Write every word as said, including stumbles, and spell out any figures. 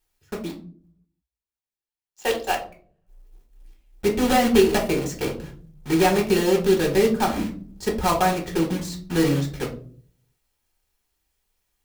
Forbi. Selv tak. Vil du være en del af fællesskabet, vil jeg med glæde byde dig velkommen til Popperen i klubbens medlemsklub.